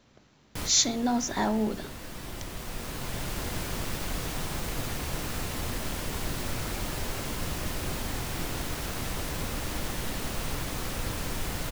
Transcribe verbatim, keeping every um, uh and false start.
谁弄死爱物的？